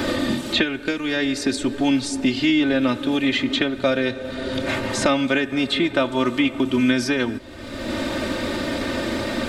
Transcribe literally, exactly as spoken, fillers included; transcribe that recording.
cel căruia îi se supun stihiile naturii și cel care s-a învrednicit a vorbi cu Dumnezeu.